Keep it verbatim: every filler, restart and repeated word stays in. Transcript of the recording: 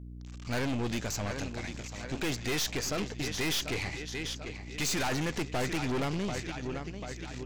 नरेंद्र मोदी का समर्थन करेंगे, क्योंकि इस देश के संत इस देश के हैं, किसी राजनीतिक पार्टी की गुलाम नहीं।